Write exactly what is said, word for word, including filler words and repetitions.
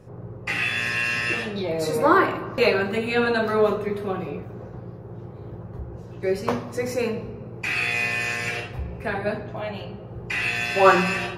Yeah. She's lying. Okay, I'm thinking of a number one through twenty. Gracie? sixteen. Kyra? twenty. one.